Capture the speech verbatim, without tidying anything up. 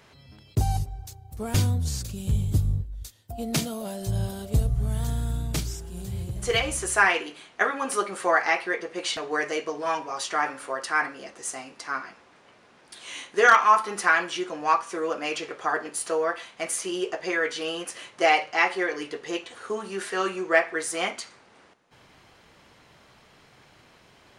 Brown skin, you know I love your brown skin. In today's society, everyone's looking for an accurate depiction of where they belong while striving for autonomy at the same time. There are often times you can walk through a major department store and see a pair of jeans that accurately depict who you feel you represent.